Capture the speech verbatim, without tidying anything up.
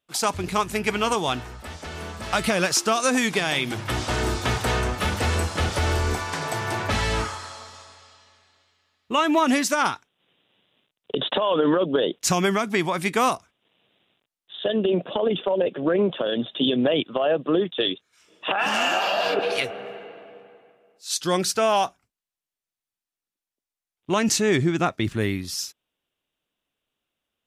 looks up and can't think of another one. Okay, let's start the Who game. Line one, who's that? It's Tom in Rugby. Tom in Rugby, what have you got? Sending polyphonic ringtones to your mate via Bluetooth. Strong start. Line two, who would that be, please?